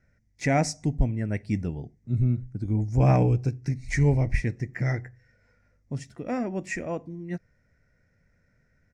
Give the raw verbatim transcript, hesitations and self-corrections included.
час тупо мне накидывал. Угу. Я такой, вау, это ты чё вообще, ты как? Он такой, а, вот, вот, мне...